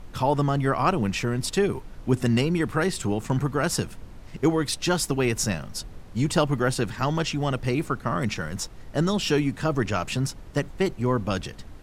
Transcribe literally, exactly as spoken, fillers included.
Call them on your auto insurance too with the Name Your Price tool from Progressive. It works just the way it sounds. You tell Progressive how much you want to pay for car insurance, and they'll show you coverage options that fit your budget.